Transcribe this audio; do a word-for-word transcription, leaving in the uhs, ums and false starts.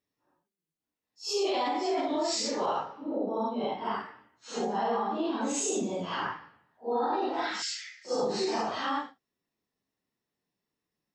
屈原虽然多识广，目光远大，楚怀王非常的信任他，国内大事总是找他。